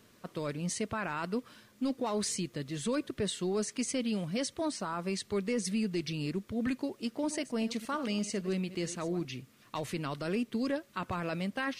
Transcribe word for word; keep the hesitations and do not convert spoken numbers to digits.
em separado, no qual cita dezoito pessoas que seriam responsáveis por desvio de dinheiro público e consequente falência do M T Saúde. Ao final da leitura, a parlamentar